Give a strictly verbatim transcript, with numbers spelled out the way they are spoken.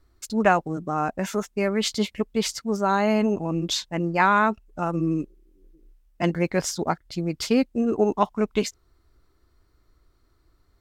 du darüber? Ist es dir wichtig, glücklich zu sein? Und wenn ja, ähm, entwickelst du Aktivitäten, um auch glücklich zu sein?